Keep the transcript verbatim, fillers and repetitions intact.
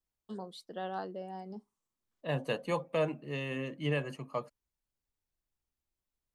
olmamıştır herhalde yani. Evet, evet, yok ben e, yine de çok haklısın.